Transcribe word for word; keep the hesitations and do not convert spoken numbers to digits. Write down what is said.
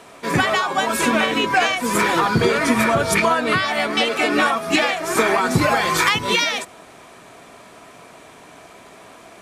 But I want too many bets. I made too much money. I didn't make enough yet. So I scratched. And yet.